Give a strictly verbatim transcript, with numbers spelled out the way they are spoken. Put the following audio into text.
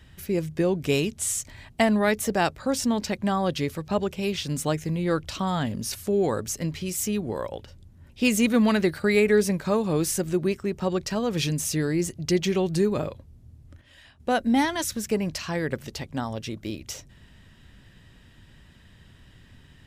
of Bill Gates and writes about personal technology for publications like the New York Times, Forbes, and P C World. He's even one of the creators and co-hosts of the weekly public television series Digital Duo. But Maness was getting tired of the technology beat.